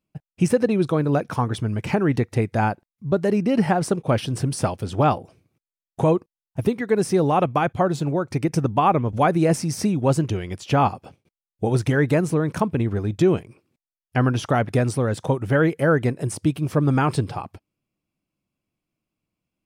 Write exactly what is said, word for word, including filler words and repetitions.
He said that he was going to let Congressman McHenry dictate that, but that he did have some questions himself as well. Quote, "I think you're going to see a lot of bipartisan work to get to the bottom of why the S E C wasn't doing its job. What was Gary Gensler and company really doing?" Emmer described Gensler as, quote, "very arrogant and speaking from the mountaintop."